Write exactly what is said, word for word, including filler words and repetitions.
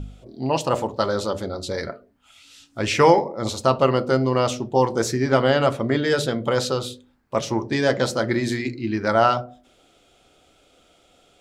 nostra fortalesa financera. Això ens està permetent donar suport decididament a famílies i empreses per sortir d'aquesta crisi i liderar